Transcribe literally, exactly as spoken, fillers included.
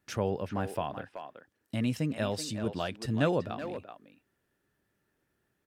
troll of my father. Anything else you would like to know about me?